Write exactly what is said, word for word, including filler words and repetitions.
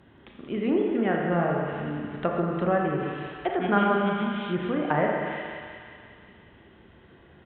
Извините меня за такой натурализм. Этот назван Кислый, а этот